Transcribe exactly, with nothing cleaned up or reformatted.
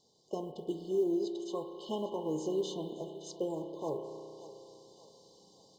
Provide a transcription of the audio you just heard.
them to be used for cannibalization of spare part.